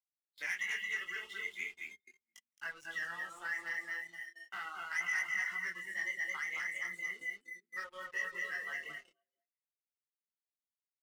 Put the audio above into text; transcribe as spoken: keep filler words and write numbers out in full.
Jack, did you get a real G? I was a general assignment. Uh, I had to cover the Senate finance for a little bit, which I like it.